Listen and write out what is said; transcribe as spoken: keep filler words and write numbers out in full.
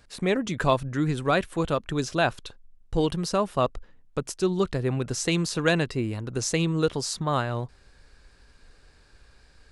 Smerdyakov drew his right foot up to his left, pulled himself up, but still looked at him with the same serenity and the same little smile.